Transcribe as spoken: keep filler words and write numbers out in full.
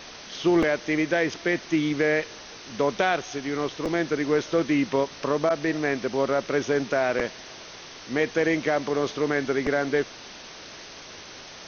sulle attività ispettive, dotarsi di uno strumento di questo tipo probabilmente può rappresentare mettere in campo uno strumento di grande